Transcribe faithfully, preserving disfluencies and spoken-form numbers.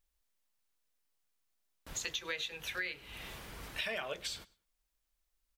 Situation three. Hey, Alex.